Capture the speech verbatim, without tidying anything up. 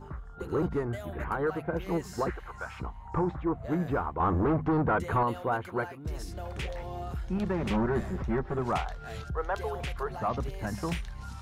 With LinkedIn, you can hire professionals like a professional. Post your free job on linkedin dot com slash recommend. eBay Motors is here for the ride. Remember when you first saw the potential?